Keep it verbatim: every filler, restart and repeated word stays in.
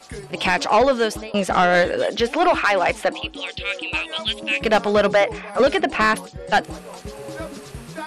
the catch. All of those things are just little highlights that people are talking about. But let's back it up a little bit and look at the past. That's